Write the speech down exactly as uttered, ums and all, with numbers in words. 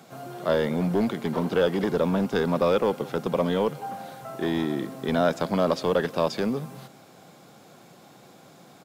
En un búnker que encontré aquí literalmente de matadero, perfecto para mi obra. Y, y nada, esta es una de las obras que estaba haciendo.